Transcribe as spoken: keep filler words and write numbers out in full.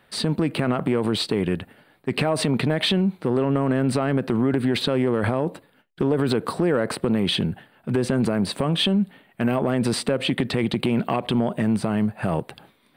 simply cannot be overstated. The calcium connection, the little-known enzyme at the root of your cellular health, delivers a clear explanation of this enzyme's function and outlines the steps you could take to gain optimal enzyme health.